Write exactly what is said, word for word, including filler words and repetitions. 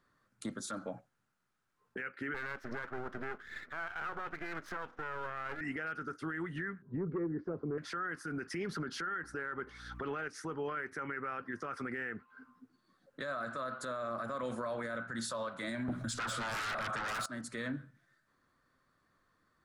keep it simple. Yep, keep it. That's exactly what to do. How, how about the game itself, though? Uh, you got out to the three. You you gave yourself some insurance and the team some insurance there, but but let it slip away. Tell me about your thoughts on the game. Yeah, I thought uh, I thought overall we had a pretty solid game, especially after last night's game.